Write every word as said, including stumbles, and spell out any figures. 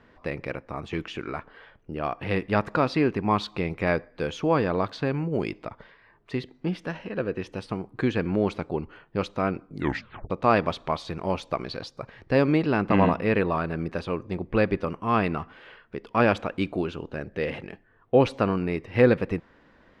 kahteen kertaan syksyllä. Ja he jatkaa silti maskien käyttöä suojellakseen muita. Siis mistä helvetistä tässä on kyse muusta kuin jostain Just. taivaspassin ostamisesta? Tämä ei ole millään tavalla mm. erilainen, mitä se on, niin kuin plebit on aina ajasta ikuisuuteen tehnyt. Ostanut niitä helvetin